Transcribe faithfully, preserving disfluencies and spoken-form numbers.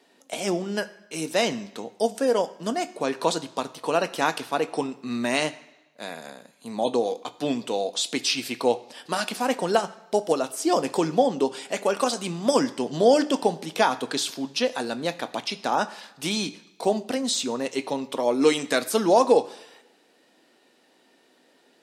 è un evento, ovvero non è qualcosa di particolare che ha a che fare con me eh, in modo appunto specifico, ma ha a che fare con la popolazione, col mondo. È qualcosa di molto, molto complicato che sfugge alla mia capacità di comprensione e controllo. In terzo luogo,